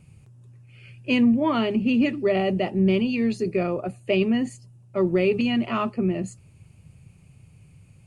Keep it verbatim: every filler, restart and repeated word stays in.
In one, he had read that many years ago a famous Arabian alchemist